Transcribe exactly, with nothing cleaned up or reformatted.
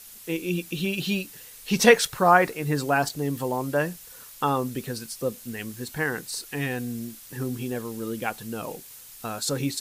he he he, he takes pride in his last name Valande, um, because it's the name of his parents, and whom he never really got to know. Uh, so he's